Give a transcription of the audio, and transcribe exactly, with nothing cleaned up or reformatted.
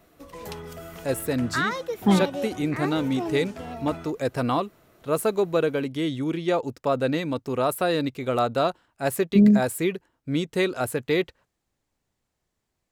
S N G, ಶಕ್ತಿ ಇಂಧನ methane ಮತ್ತು ethanol, ರಸಗೊಬ್ಬರಗಳಿಗೆ urea ಉತ್ಪಾದನೆ ಮತ್ತು ರಾಸಾಯನಿಕಗಳಾದ ಅಸೆಟಿಕ್ ಆಸಿಡ್, ಮೀಥೈಲ್ ಅಸೆಟೇಟ್